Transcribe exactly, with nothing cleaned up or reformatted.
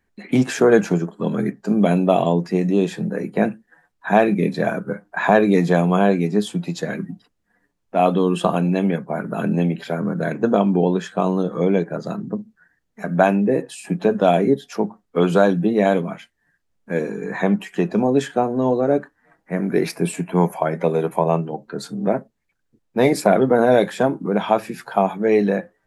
İlk şöyle çocukluğuma gittim. Ben de altı yedi yaşındayken her gece abi, her gece ama her gece süt içerdik. Daha doğrusu annem yapardı, annem ikram ederdi. Ben bu alışkanlığı öyle kazandım. Ya bende süte dair çok özel bir yer var. Ee, hem tüketim alışkanlığı olarak hem de işte sütün faydaları falan noktasında. Neyse abi ben her akşam böyle hafif kahveyle